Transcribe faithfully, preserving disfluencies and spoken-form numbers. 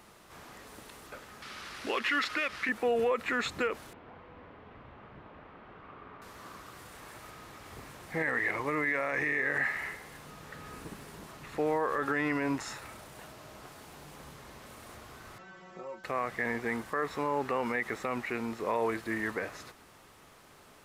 Watch your step, people, watch your step. There we go, what do we got here? Four agreements. Don't talk anything personal, don't make assumptions, always do your best.